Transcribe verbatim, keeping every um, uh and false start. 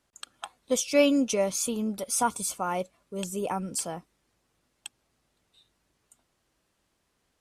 The stranger seemed satisfied with the answer.